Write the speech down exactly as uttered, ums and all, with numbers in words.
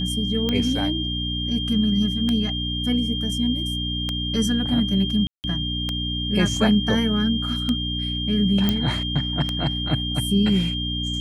Si yo voy Exacto. bien, eh, que mi jefe me diga felicitaciones, eso es lo que me Ajá. tiene que importar. La cuenta Exacto. de banco, el dinero, sí.